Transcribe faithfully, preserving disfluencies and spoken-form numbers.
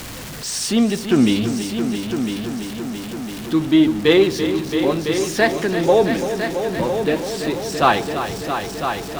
seemed to me to be based on the second moment of that cycle.